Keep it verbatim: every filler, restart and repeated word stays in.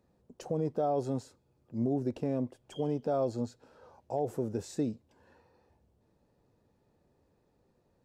twenty thousandths, move the cam to twenty thousandths off of the seat.